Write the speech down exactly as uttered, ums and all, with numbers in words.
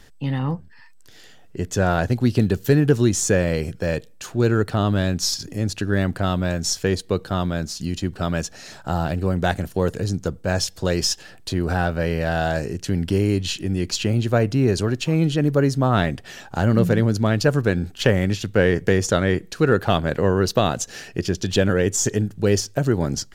you know? It, uh, I think we can definitively say that Twitter comments, Instagram comments, Facebook comments, YouTube comments, uh, and going back and forth isn't the best place to have a uh, to engage in the exchange of ideas or to change anybody's mind. I don't know mm-hmm. if anyone's mind's ever been changed by, based on a Twitter comment or a response. It just degenerates and wastes everyone's